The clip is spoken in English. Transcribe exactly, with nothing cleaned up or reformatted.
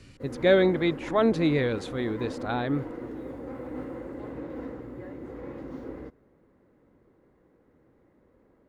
It's going to be twenty years for you this time.